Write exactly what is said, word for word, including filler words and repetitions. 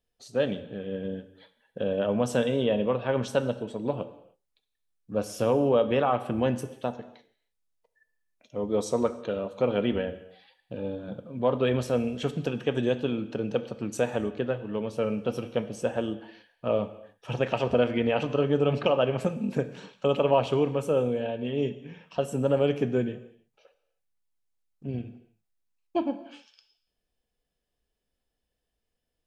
صدقني. آه، آه، او مثلا ايه يعني برضه حاجه مش سهله انك توصل لها، بس هو بيلعب في المايند سيت بتاعتك. هو بيوصل لك افكار غريبه يعني. آه، برضه ايه مثلا شفت انت قبل كده فيديوهات الترندات بتاعت الساحل وكده، واللي هو مثلا تصرف كام في الساحل؟ اه فرتك عشرة آلاف جنيه. عشرة آلاف جنيه دول ممكن اقعد عليه مثلا ثلاث اربع شهور مثلا، يعني ايه، حاسس ان انا ملك الدنيا. مم.